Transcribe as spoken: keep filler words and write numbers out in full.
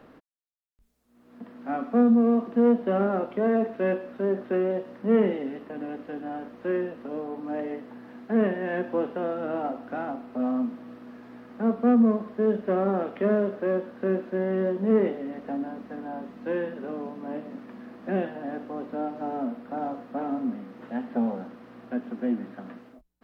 Afamorte sa che fe fe fe e tana tana se so me e posa kapam. Afamorte sa che fe fe fe e tana tana se so me e posa kapam. That's all. That's the baby song.